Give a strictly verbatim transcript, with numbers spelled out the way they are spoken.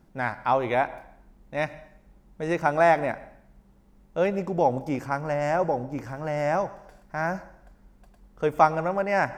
นะเอาอีกแล้วเนี่ยไม่ใช่ครั้งแรกเนี่ยเอ้ยนี่กูบอกมึงกี่ครั้งแล้วบอกมึงกี่ครั้งแล้วฮะเคยฟังกันบ้างมั้ยเนี่ย